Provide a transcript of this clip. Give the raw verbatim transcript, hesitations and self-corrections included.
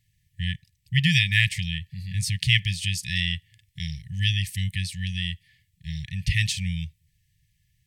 right? We do that naturally, mm-hmm. and so camp is just a uh, really focused, really uh, intentional